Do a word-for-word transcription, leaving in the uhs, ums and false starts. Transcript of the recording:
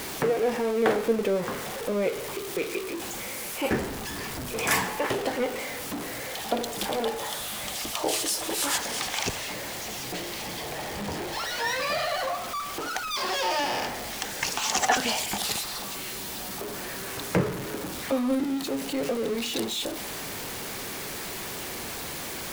I don't know how I'm going to open the door. Oh, wait, wait, wait, wait. Hey. Oh, darn it. Oh, I'm going to hold this on my arm. Okay. Oh, you're so cute. Oh, we should shut.